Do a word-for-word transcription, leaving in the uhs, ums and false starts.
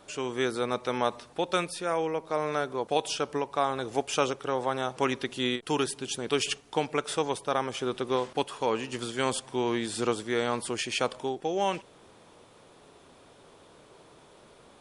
wiedzę na temat potencjału lokalnego, potrzeb lokalnych w obszarze kreowania polityki turystycznej. Dość kompleksowo staramy się do tego podchodzić w związku z rozwijającą się siatką połączeń.